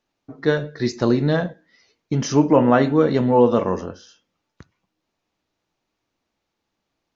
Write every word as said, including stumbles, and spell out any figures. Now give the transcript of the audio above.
Blanca, cristal·lina, insoluble en l'aigua i amb olor de roses.